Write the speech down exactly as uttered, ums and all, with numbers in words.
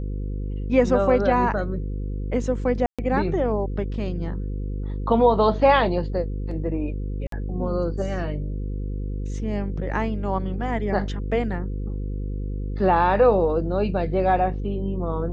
¿Y eso No, fue no, mi ya, familia. eso fue ya grande o pequeña? Como doce años tendría, como Mm, doce años. Siempre. Ay, no, a mí me O daría sea, mucha pena. claro, no iba a llegar así, mi mamá